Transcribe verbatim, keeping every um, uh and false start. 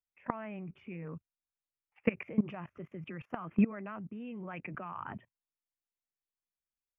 trying to fix injustices yourself. You are not being like a God.